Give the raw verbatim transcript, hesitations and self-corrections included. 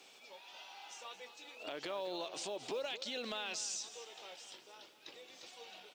A goal for Burak Yilmaz.